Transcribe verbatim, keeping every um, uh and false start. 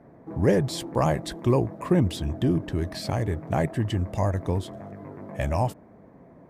Red sprites glow crimson due to excited nitrogen particles and often